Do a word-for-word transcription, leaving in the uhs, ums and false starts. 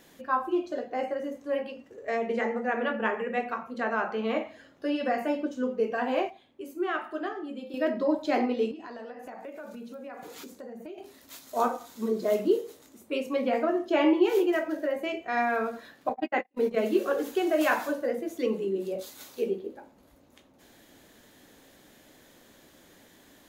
काफ़ी अच्छा लगता है। इस तरह से इस तरह की डिजाइन वगैरह में ना ब्रांडेड बैग काफ़ी ज़्यादा आते हैं, तो ये वैसा ही कुछ लुक देता है। इसमें आपको ना ये देखिएगा दो चैन मिलेगी अलग अलग सेपरेट, और बीच में भी आपको इस तरह से और मिल जाएगी, स्पेस मिल जाएगा। मतलब चैन नहीं है लेकिन आपको इस तरह से पॉकेट टाइप मिल जाएगी, और इसके अंदर ही आपको इस तरह से स्लिंग दी हुई है, ये देखिएगा।